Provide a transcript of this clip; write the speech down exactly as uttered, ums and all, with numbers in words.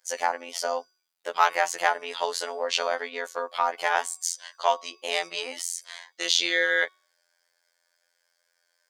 Academy. So the Podcast Academy hosts an award show every year for podcasts called the Ambies. This year,